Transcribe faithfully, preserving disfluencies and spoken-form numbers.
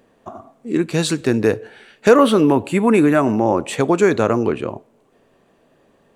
이렇게 했을 텐데 헤롯은 뭐 기분이 그냥 뭐 최고조에 달한 거죠.